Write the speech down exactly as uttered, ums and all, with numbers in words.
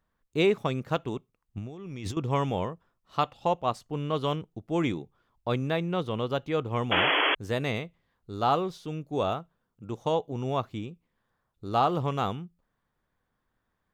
এই সংখ্যাটোত মূল মিজো ধৰ্মৰ সাত শ পঁচপন্ন জন উপৰিও অন্যান্য জনজাতীয় ধৰ্ম যেনে লালচুংকুৱা দুশ ঊনোআশী, লালহনাম